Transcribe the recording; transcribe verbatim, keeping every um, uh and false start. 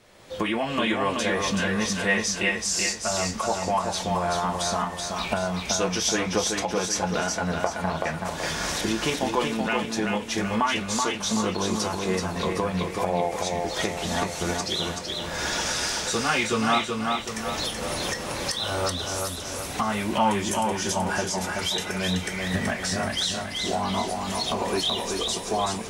But you want to know your rotation, and in this case it's um, clockwise from where I'm sat. Um, so just so you go to top dead centre and then back out again. If you keep on going round too much, you might suck some of the blue tack in and it'll go in your paw, so you'll be picking out the rest of it. So now you've done that, um, I always focus on heads and heads and then it makes sense. Why not? Why not? I've got these, I've got these flying.